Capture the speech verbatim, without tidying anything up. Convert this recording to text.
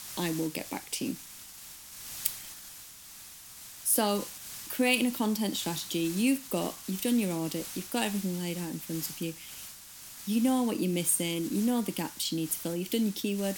I will get back to you. So creating a content strategy, you've got, you've done your audit, you've got everything laid out in front of you. You know what you're missing, you know the gaps you need to fill, you've done your keyword